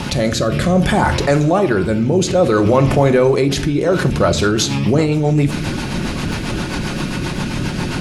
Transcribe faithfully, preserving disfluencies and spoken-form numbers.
Tanks are compact and lighter than most other one point oh H P air compressors, weighing only